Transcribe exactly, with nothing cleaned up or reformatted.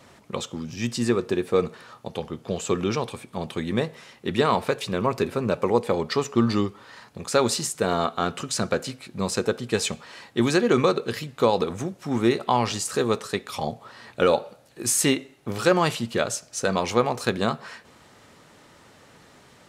lorsque vous utilisez votre téléphone en tant que console de jeu, entre, entre guillemets, eh bien, en fait, finalement, le téléphone n'a pas le droit de faire autre chose que le jeu. Donc ça aussi, c'est un, un truc sympathique dans cette application. Et vous avez le mode Record. Vous pouvez enregistrer votre écran. Alors, c'est vraiment efficace. Ça marche vraiment très bien.